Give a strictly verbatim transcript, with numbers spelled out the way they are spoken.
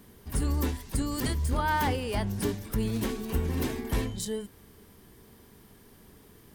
Tout, tout de toi et à tout prix. Je